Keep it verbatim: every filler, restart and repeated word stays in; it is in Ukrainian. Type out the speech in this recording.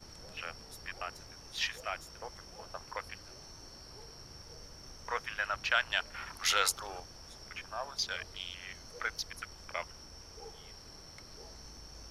вже з п'ятнадцяти, з шістнадцяти років, бо там профільне. Профільне навчання вже з другого починалося, і в принципі це був правильно.